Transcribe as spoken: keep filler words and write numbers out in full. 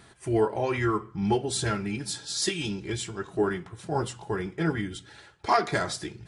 for all your mobile sound needs, singing, instrument recording, performance recording, interviews, podcasting,